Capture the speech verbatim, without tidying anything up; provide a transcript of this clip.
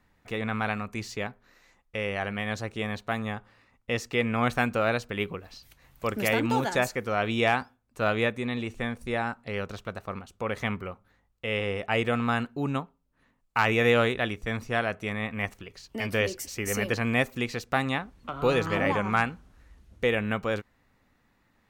que hay una mala noticia, eh, al menos aquí en España, es que no están todas las películas. Porque ¿No hay muchas todas? que todavía, todavía tienen licencia eh, otras plataformas. Por ejemplo, eh, Iron Man uno, a día de hoy la licencia la tiene Netflix. Netflix Entonces, si te sí. metes en Netflix España, ah. puedes ver Iron Man, pero no puedes